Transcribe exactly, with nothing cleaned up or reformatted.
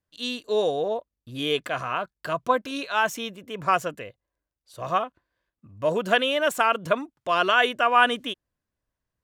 E ओ एकः कपटी आसीदिति भासते, सः बहुधनेन सार्धं पलायितवान् इति।